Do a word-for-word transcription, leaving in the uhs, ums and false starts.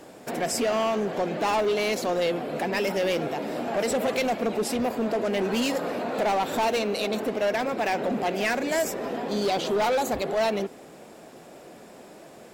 administración, contables o de canales de venta. Por eso fue que nos propusimos junto con el B I D trabajar en, en este programa para acompañarlas y ayudarlas a que puedan